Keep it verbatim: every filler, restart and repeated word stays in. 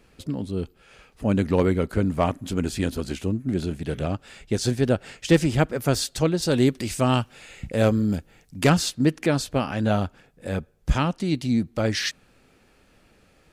Unsere Freunde Gläubiger können warten, zumindest vierundzwanzig Stunden. Wir sind wieder da. Jetzt sind wir da. Steffi, ich habe etwas Tolles erlebt. Ich war ähm, Gast, Mitgast bei einer äh, Party, die bei